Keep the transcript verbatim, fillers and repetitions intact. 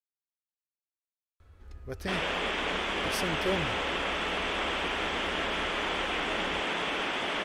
Va-t'en, personne tombe.